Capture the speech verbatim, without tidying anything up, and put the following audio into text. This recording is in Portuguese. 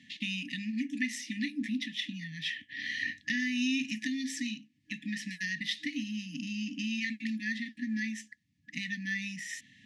que eu não comecei nem vinte eu tinha, acho. Aí, então, assim, eu comecei na área de T I e, e a linguagem era mais, era mais